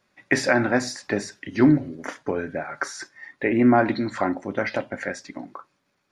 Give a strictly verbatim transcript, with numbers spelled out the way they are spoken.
ist ein Rest des Junghof-Bollwerks der ehemaligen Frankfurter Stadtbefestigung.